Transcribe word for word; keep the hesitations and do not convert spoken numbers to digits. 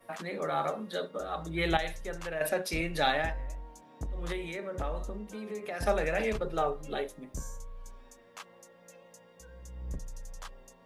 नहीं उड़ा रहा हूँ। जब अब ये लाइफ के अंदर ऐसा चेंज आया है तो मुझे ये बताओ तुम कि फिर कैसा लग रहा है ये बदलाव लाइफ में?